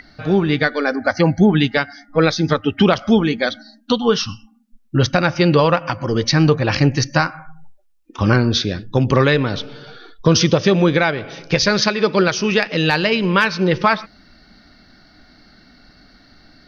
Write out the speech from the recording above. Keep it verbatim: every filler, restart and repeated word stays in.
pública, con la educación pública, con las infraestructuras públicas. Todo eso lo están haciendo ahora aprovechando que la gente está con ansia, con problemas, con situación muy grave, que se han salido con la suya en la ley más nefasta.